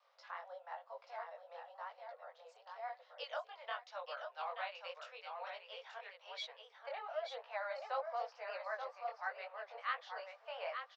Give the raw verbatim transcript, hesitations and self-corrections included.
timely medical care, maybe not yet emergency care. It opened in October. Already, they've treated more than eight hundred patients. The new urgent care is so close to the emergency department, you can actually see it.